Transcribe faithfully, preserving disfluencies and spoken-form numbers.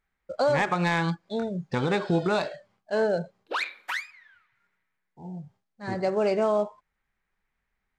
ง่ายปังงางจะก็ได้คูบเลยเออน่าจะบริโภค